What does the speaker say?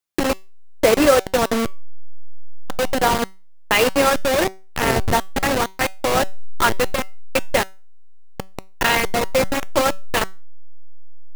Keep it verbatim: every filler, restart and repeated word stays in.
steady also on around five years old, and that's when I won my first under twenty and I did my first